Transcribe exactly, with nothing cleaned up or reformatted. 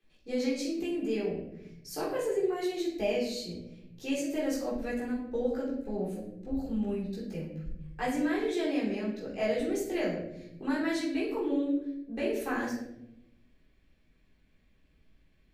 E a gente entendeu, só com essas imagens de teste, que esse telescópio vai estar na boca do povo por muito tempo. As imagens de alinhamento eram de uma estrela, uma imagem bem comum, bem fácil,